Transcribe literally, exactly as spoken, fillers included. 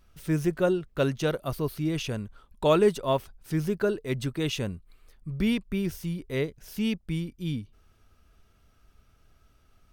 physical culture association college of physical education B P C A C P E